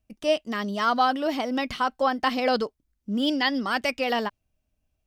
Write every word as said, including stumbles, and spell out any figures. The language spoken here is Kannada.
ಅದ್ಕೇ ನಾನ್ ಯಾವಾಗ್ಲೂ ಹೆಲ್ಮೆಟ್ ಹಾಕ್ಕೋ ಅಂತ ಹೇಳೋದು. ನೀನ್ ನನ್ ಮಾತೇ ಕೇಳಲ್ಲ.